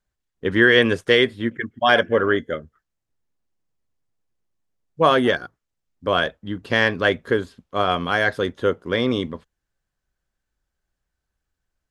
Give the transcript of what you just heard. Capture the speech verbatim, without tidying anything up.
If you're in the States, you can fly to Puerto Rico. Well, yeah, but you can like because um I actually took Laney before.